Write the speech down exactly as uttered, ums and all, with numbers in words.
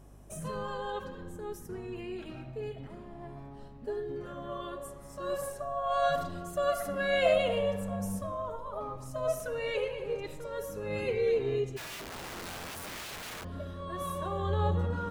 Soft, so sweet the air, the notes so soft, so sweet, so soft, so sweet, so sweet.